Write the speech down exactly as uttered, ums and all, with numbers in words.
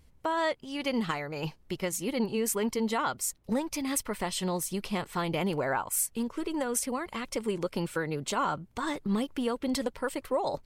But you didn't hire me because you didn't use LinkedIn Jobs. LinkedIn has professionals you can't find anywhere else, including those who aren't actively looking for a new job, but might be open to the perfect role,